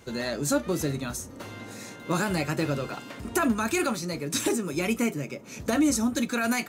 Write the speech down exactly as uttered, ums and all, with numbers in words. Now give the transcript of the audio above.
でウソップを連れてきます。わかんない、勝てるかどうか。多分負けるかもしれないけど、とりあえずもうやりたいってだけ。ダメージ本当に食らわない